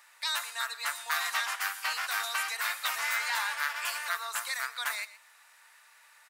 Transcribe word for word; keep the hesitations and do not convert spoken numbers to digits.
Caminar bien buena y todos quieren con ella, y todos quieren con ella.